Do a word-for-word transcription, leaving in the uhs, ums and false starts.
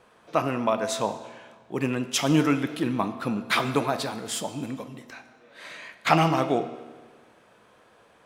다는 말에서 우리는 전율을 느낄 만큼 감동하지 않을 수 없는 겁니다. 가난하고